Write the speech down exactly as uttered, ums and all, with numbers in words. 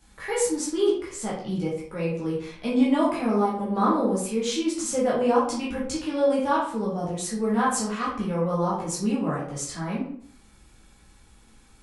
"Christmas week," said Edith gravely. "And you know, Caroline, when Mama was here, she used to say that we ought to be particularly thoughtful of others who were not so happy or well off as we were at this time."